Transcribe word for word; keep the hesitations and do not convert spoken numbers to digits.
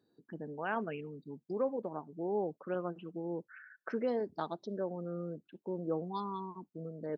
어떻게 된 거야?" 막 이러면서 물어보더라고. 그래 가지고 그게 나 같은 경우는 쪼끔 영화 보는데